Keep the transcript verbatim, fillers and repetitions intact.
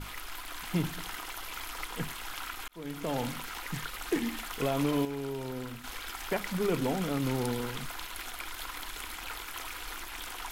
Pô, então, lá no... perto do Leblon, né, no...